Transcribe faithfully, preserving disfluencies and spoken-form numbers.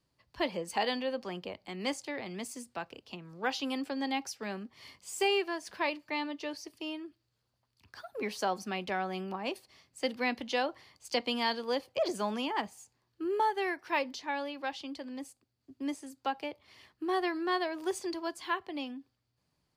put his head under the blanket, and Mister and Missus Bucket came rushing in from the next room. "Save us!" cried Grandma Josephine. "Calm yourselves, my darling wife," said Grandpa Joe, stepping out of the lift. "It is only us." "Mother!" cried Charlie, rushing to the Miss Missus Bucket. "Mother, Mother, listen to what's happening."